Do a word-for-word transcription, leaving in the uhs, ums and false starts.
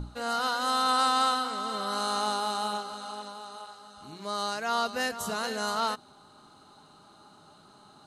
ما را به سلام